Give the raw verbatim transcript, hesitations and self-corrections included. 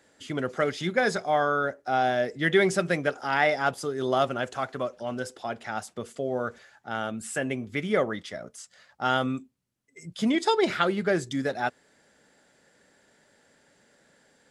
Human Approach. You guys are, uh, you're doing something that I absolutely love, and I've talked about on this podcast before, um, sending video reach outs. Um, can you tell me how you guys do that at